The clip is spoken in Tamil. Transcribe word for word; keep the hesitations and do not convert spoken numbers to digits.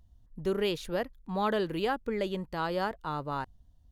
துர்ரேஷ்வர் மாடல் ரியா பிள்ளையின் தாயார் ஆவார்.